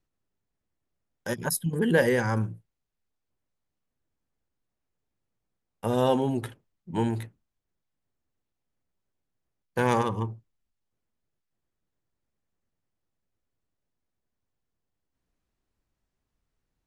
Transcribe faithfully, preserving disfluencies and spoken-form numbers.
استون فيلا ايه يا عم؟ اه ممكن. ممكن. اه اه اه.